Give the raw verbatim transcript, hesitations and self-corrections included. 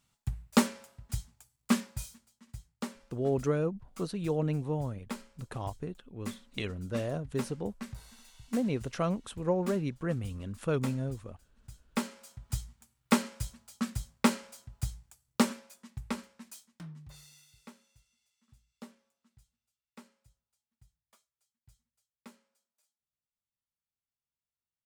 The wardrobe was a yawning void. The carpet was here and there visible. Many of the trunks were already brimming and foaming over.